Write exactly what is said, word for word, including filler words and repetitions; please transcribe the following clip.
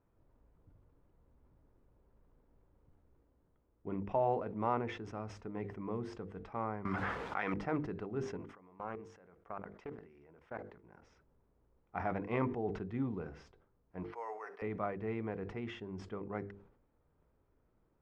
When Paul admonishes us to make the most of the time, I am tempted to listen from a mindset of productivity and effectiveness. I have an ample to-do list, and forward day-by-day meditations don't write